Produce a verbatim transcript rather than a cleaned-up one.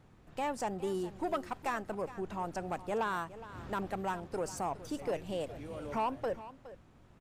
แก้วจันดีผู้บังคับการตำรวจภูธรจังหวัดยะลานำกำลังตรวจสอบที่เกิดเหตุพร้อมเปิด